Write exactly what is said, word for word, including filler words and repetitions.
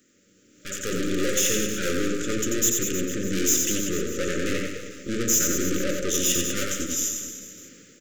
After the election, I will continue speaking to these people for a minute, even some in the opposition parties.